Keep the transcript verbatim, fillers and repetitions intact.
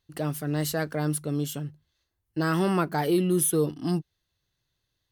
and Financial Crimes Commission na-ahụ maka ịlụso